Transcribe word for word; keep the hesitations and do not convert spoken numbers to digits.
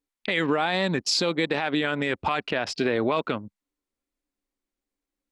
Hey, Ryan, it's so good to have you on the podcast today. Welcome.